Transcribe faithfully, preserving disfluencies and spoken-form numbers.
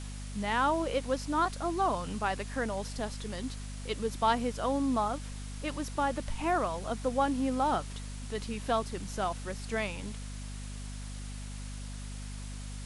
Now it was not alone by the colonel's testament, it was by his own love, it was by the peril of the one he loved, that he felt himself restrained.